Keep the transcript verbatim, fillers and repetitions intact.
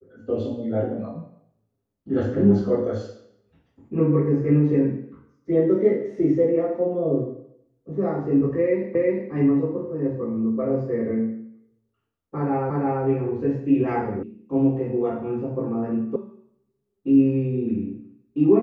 el torso muy largo, ¿no? Y las piernas No, cortas. no, porque es que no siento, siento que sí sería como, o sea, siento que eh, hay más oportunidades, por ejemplo, para hacer, para, para, digamos, estilarlo, como que jugar con esa forma del todo. Y, y bueno.